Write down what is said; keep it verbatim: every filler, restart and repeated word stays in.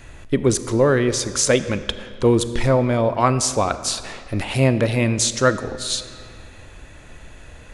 It was glorious excitement, those pell-mell onslaughts and hand-to-hand struggles.